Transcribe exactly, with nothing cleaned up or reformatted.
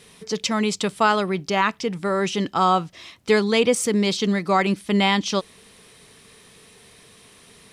attorneys to file a redacted version of their latest submission regarding financial